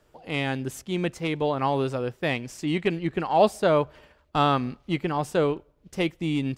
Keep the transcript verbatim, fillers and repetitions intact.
and the schema table and all those other things. So you can you can also um, you can also take the